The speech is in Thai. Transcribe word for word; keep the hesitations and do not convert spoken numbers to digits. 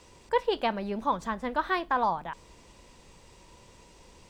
ก็ทีแกมายืมของฉันฉันก็ให้ตลอดอะ